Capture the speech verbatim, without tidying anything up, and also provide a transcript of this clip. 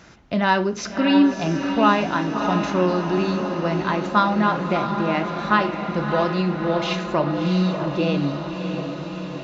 And I would scream and cry uncontrollably when I found out that they have hid the body wash from me again.